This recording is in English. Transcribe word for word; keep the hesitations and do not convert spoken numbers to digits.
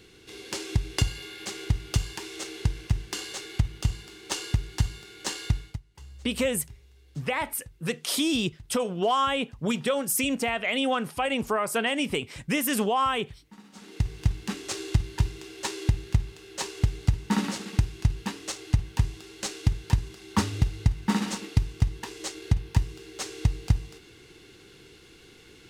Because that's the key to why we don't seem to have anyone fighting for us on anything. This is why